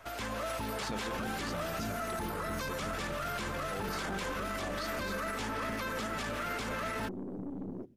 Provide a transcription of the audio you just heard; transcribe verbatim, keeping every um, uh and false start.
Subsequent designs have departed significantly from old-style options.